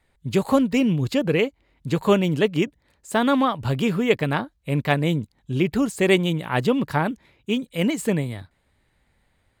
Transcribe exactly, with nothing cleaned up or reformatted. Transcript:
ᱡᱚᱠᱷᱚᱱ ᱫᱤᱱ ᱢᱩᱪᱟᱹᱫ ᱨᱮ ᱡᱚᱠᱷᱚᱱ ᱤᱧ ᱞᱟᱹᱜᱤᱫ ᱥᱟᱱᱟᱢᱟᱜ ᱵᱷᱟᱜᱤ ᱦᱩᱭ ᱟᱠᱟᱱᱟ ᱮᱱᱠᱷᱟᱱ ᱤᱧ ᱞᱤᱴᱷᱩᱨ ᱥᱮᱨᱮᱧ ᱤᱧ ᱟᱸᱡᱚᱢ ᱠᱷᱟᱱ ᱤᱧ ᱮᱱᱮᱡ ᱥᱟᱹᱱᱟᱹᱧᱟ ᱾